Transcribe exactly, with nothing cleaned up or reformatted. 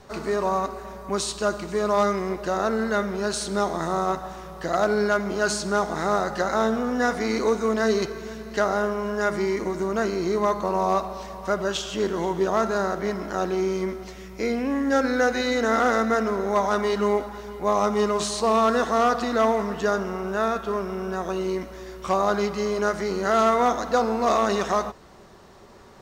مستكبرا كأن لم يسمعها كأن لم يسمعها كأن في أذنيه كأن في أذنيه وقرا فبشره بعذاب أليم. إن الذين آمنوا وعملوا وعملوا الصالحات لهم جنات النعيم خالدين فيها وعد الله حق.